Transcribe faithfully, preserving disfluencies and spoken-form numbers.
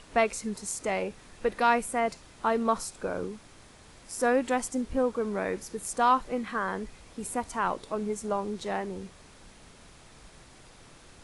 begs him to stay, but Guy said, "I must go." So, dressed in pilgrim robes, with staff in hand, he set out on his long journey.